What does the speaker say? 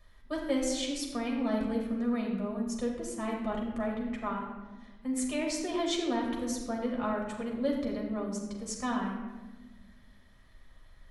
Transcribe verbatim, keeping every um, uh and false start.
With this, she sprang lightly from the rainbow and stood beside Button-Bright and Trot, and scarcely had she left the splendid arch when it lifted and rose into the sky.